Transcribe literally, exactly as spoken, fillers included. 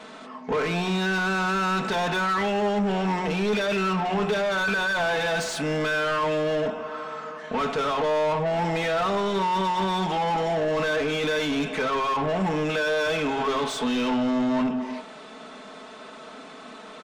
وإن تدعوهم إلى الهدى لا يسمعوا وتراهم ينظرون إليك وهم لا يبصرون